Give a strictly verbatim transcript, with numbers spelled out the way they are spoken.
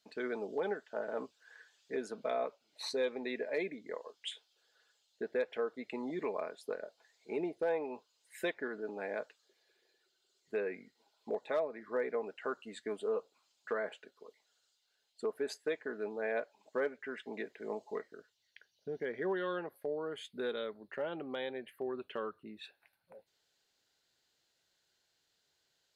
to in the wintertime is about seventy to eighty yards, that that turkey can utilize that. Anything thicker than that, the mortality rate on the turkeys goes up drastically. So if it's thicker than that, predators can get to them quicker. Okay, here we are in a forest that uh, we're trying to manage for the turkeys.